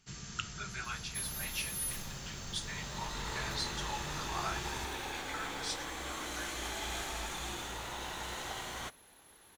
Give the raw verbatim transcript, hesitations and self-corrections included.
The village is mentioned in the Doomsday Book as Tol Clive, the earliest street on Earth.